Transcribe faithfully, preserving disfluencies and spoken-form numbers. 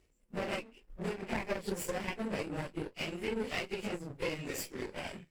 But like, we can't go to what happened, but you won't do anything, which I think has been this route.